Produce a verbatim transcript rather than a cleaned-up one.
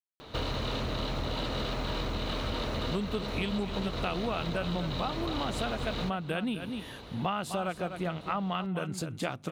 Nuntut ilmu pengetahuan dan membangun masyarakat madani, masyarakat yang aman dan sejahtera.